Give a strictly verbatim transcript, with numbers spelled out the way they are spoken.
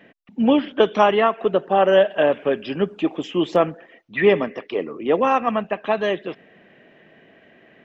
موږ د تاریاکو د پاره په جنوب کې خصوصا دوه منطقې لرو. یو هغه منطقه ده چې